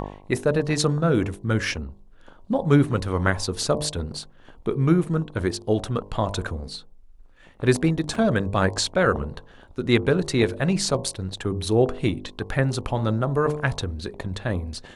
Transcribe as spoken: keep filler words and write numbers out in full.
is that it is a mode of motion, not movement of a mass of substance, but movement of its ultimate particles. It has been determined by experiment that the ability of any substance to absorb heat depends upon the number of atoms it contains